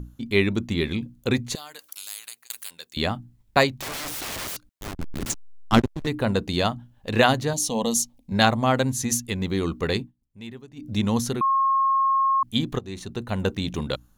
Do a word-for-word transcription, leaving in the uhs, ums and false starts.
എഴുപത്തിയേഴിൽ Richard Lydekker കണ്ടെത്തിയ ടൈറ്റോസാറസ്, അടുത്തിടെ കണ്ടെത്തിയ രാജസോറസ് നർമാഡൻസിസ് എന്നിവയുൾപ്പെടെ നിരവധി ദിനോസറുകൾ ഈ പ്രദേശത്ത് കണ്ടെത്തിയിട്ടുണ്ട്.